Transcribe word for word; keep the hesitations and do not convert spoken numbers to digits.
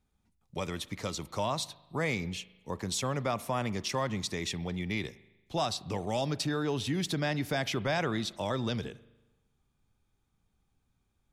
Whether it's because of cost, range, or concern about finding a charging station when you need it. Plus, the raw materials used to manufacture batteries are limited.